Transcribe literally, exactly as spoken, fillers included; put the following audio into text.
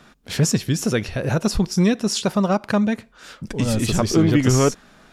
Ich weiß nicht, wie ist das eigentlich? Hat das funktioniert, das Stefan Raab Comeback? Oder ich ich habe irgendwie gehört,